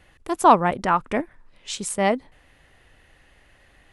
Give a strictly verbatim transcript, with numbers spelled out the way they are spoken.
"That's all right, doctor," she said.